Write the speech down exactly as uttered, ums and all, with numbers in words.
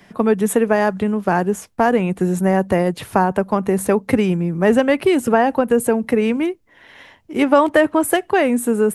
Como eu disse, ele vai abrindo vários parênteses, né? Até de fato acontecer o crime. Mas é meio que isso, vai acontecer um crime e vão ter consequências,